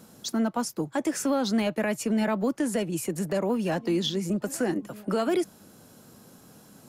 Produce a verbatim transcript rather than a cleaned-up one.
что на посту. От их слаженной оперативной работы зависит здоровье, а то и жизнь пациентов. Глава